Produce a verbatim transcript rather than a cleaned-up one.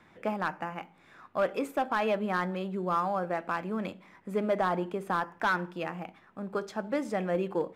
कहलाता है और इस सफाई अभियान में युवाओं और व्यापारियों ने जिम्मेदारी के साथ काम किया है। उनको छब्बीस जनवरी को